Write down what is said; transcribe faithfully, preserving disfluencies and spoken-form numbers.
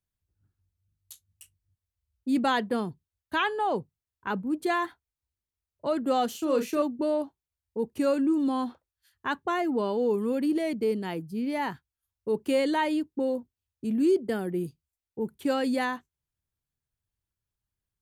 Ìbàdàn, Kánò, Àbújá, Odò Ọ̀ṣun-Òṣogbo, Òkè Olúmọ, apá ìwọ̀-oòrùn orílẹ̀-èdè Nàìjíríà, Òkè Láyípo, ìlú Ìdànrè, Òkè Ọya.